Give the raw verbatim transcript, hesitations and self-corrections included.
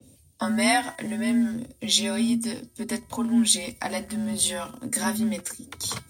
En mer, le même géoïde peut être prolongé à l'aide de mesures gravimétriques.